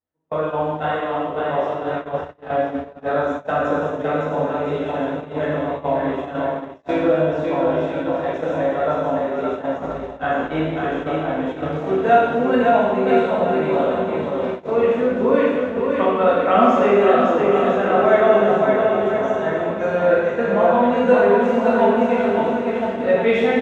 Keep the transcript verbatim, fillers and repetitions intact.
for a long time, long time also there was and there are chances of transformation and even formation of pseudo formation of exercise transformation and in and in and so there are too many complications of the body. So if you do it, do it from the translation and avoid all the avoid all the and uh, it is not only the reducing the complication of the patient.